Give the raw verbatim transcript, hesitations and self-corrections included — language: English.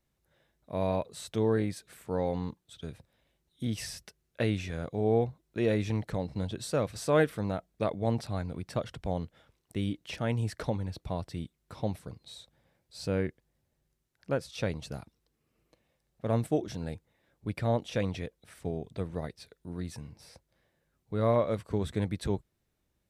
are stories from sort of East Asia or the Asian continent itself. Aside from that, that one time that we touched upon the Chinese Communist Party conference. So let's change that. But unfortunately, we can't change it for the right reasons. We are, of course, going to be talking